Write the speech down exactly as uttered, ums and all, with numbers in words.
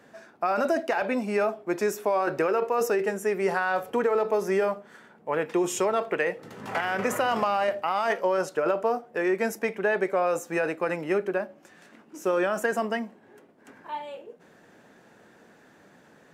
Uh, another cabin here, which is for developers. So you can see we have two developers here, only two shown up today. And these are my iOS developer. You can speak today because we are recording you today. So you want to say something? Hi.